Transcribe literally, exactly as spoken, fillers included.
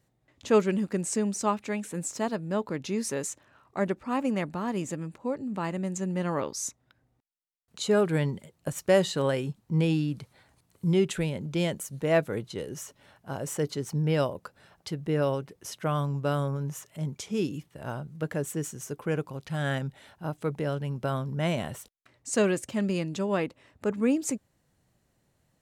Children who consume soft drinks instead of milk or juices are depriving their bodies of important vitamins and minerals. Children especially need nutrient-dense beverages uh, such as milk to build strong bones and teeth uh, because this is a critical time uh, for building bone mass. Sodas can be enjoyed, but Reams